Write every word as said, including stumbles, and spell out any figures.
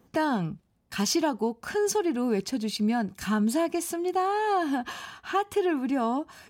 식당 가시라고 큰 소리로 외쳐주시면 감사하겠습니다. 하트를 무려